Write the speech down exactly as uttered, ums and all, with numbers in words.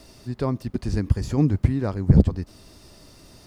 Dis-toi un petit peu tes impressions depuis la réouverture des...